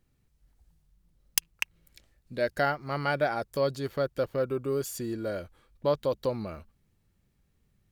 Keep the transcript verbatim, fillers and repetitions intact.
Ɖeka mama ɖe atɔdzi ƒe teƒeɖoɖo si le kpɔtɔtɔ me.